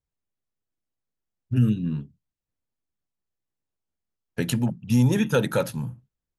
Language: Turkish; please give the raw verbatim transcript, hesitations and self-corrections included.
Hmm. Peki bu dini bir tarikat mı?